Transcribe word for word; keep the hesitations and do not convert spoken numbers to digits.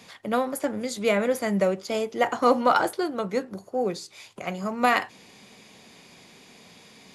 إن هُم مثلًا مش بيعملوا ساندوتشات، لأ هُم أصلًا ما بيطبخوش، يعني هُم